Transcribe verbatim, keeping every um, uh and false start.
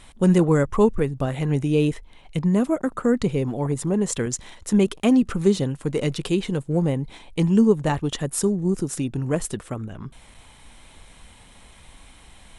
When they were appropriated by Henry the eighth, it never occurred to him or his ministers to make any provision for the education of women in lieu of that which had so ruthlessly been wrested from them.